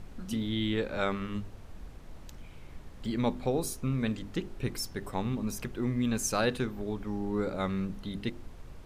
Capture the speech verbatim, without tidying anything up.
die, ähm, die immer posten, wenn die Dickpics bekommen. Und es gibt irgendwie eine Seite, wo du ähm, die Dick